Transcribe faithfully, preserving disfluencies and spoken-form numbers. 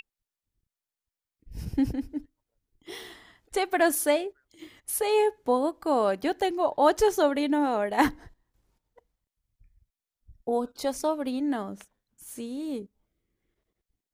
Che, pero seis, seis es poco. Yo tengo ocho sobrinos ahora. Ocho sobrinos. Sí.